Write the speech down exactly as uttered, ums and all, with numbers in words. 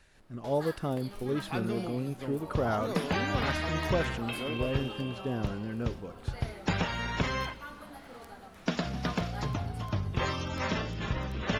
And all the time, policemen were going through the crowd, asking questions and writing things down in their notebooks.